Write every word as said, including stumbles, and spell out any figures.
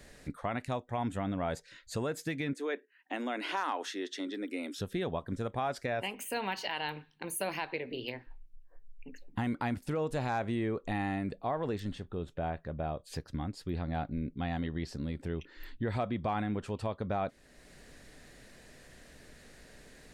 And chronic health problems are on the rise. So let's dig into it and learn how she is changing the game. Sophia, welcome to the podcast. Thanks so much, Adam. I'm so happy to be here. Thanks. I'm I'm thrilled to have you. And our relationship goes back about six months. We hung out in Miami recently through your hubby, Bonin, which we'll talk about.